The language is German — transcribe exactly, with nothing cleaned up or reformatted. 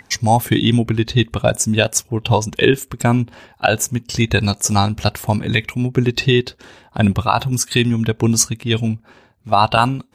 Engagement für E-Mobilität bereits im Jahr zweitausendelf begann als Mitglied der nationalen Plattform Elektromobilität, einem Beratungsgremium der Bundesregierung, war dann